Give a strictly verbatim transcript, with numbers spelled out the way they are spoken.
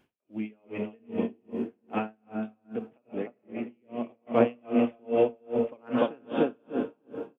we are in limbo, and the public really are crying out for, for answers.